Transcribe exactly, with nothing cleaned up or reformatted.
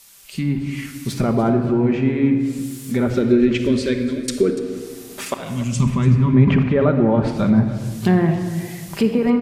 que os trabalhos hoje, graças a Deus, a gente consegue não escolher. A pessoa faz realmente o que ela gosta, né? É, porque querendo